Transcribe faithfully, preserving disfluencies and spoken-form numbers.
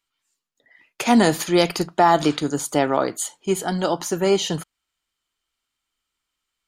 Kenneth reacted badly to the steroids. He is under observation